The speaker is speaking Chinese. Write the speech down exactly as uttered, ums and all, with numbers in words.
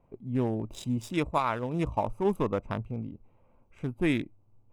有体系化、容易好搜索的产品里，是最